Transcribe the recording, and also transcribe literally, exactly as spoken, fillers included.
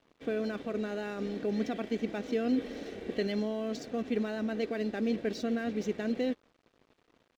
Fue una jornada con mucha participación, tenemos confirmadas más de cuarenta mil personas visitantes.